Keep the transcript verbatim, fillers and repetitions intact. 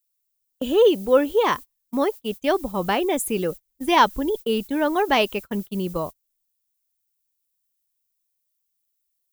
হেই বঢ়িয়া! মই কেতিয়াও ভবাই নাছিলো যে আপুনি এইটো ৰঙৰ বাইক এখন কিনিব।